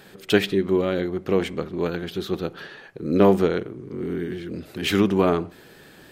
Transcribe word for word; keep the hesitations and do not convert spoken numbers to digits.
Wcześniej była jakby prośba, była jakaś, to są te nowe źródła